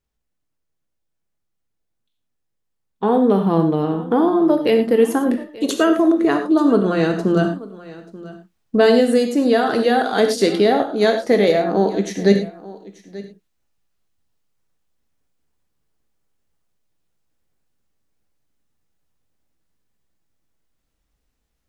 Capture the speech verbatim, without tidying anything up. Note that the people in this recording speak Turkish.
Allah Allah. Aa bak enteresan bir. Hiç ben pamuk yağı kullanmadım hayatımda. Ben ya zeytinyağı ya ayçiçek yağı ya tereyağı. O üçlüde.